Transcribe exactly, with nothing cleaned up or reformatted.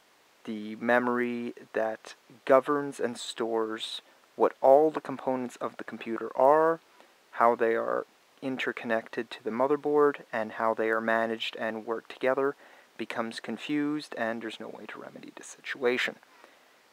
the memory that governs and stores what all the components of the computer are, how they are interconnected to the motherboard, and how they are managed and work together, becomes confused, and there's no way to remedy the situation.